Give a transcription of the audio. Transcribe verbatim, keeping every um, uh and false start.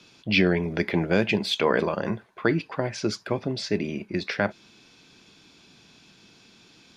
During the Convergence storyline, pre-Crisis Gotham City is trapped